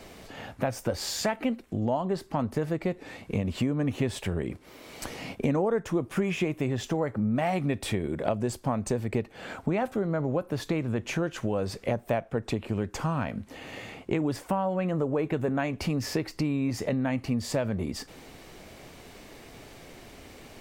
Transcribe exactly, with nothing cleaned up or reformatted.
That's the second longest pontificate in human history. In order to appreciate the historic magnitude of this pontificate, we have to remember what the state of the church was at that particular time. It was following in the wake of the nineteen sixties and nineteen seventies.